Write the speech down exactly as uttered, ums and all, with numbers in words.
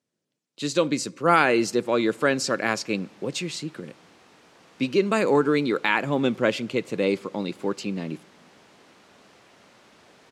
Just don't be surprised if all your friends start asking, what's your secret? Begin by ordering your at-home impression kit today for only fourteen ninety-five dollars.